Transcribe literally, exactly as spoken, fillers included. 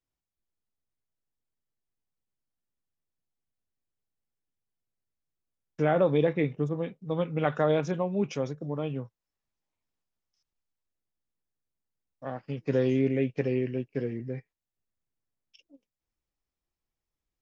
Claro, mira que incluso me, no me, me la acabé hace no mucho, hace como un año. Ah, increíble, increíble, increíble.